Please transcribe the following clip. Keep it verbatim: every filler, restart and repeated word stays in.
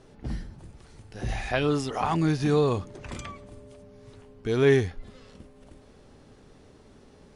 The hell's wrong with you, Billy?